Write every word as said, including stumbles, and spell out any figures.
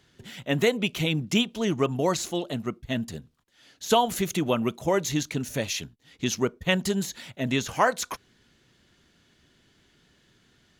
and then became deeply remorseful and repentant. Psalm fifty-one records his confession, his repentance, and his heart's